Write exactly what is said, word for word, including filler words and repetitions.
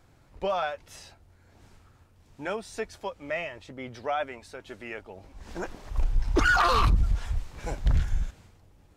but no six foot man should be driving such a vehicle.